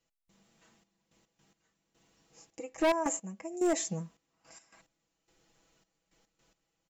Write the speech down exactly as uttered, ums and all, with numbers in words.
прекрасно конечно